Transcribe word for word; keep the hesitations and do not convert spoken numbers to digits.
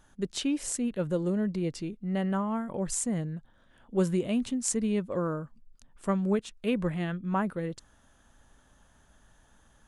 The chief seat of the lunar deity Nannar or Sin was the ancient city of Ur, from which Abraham migrated.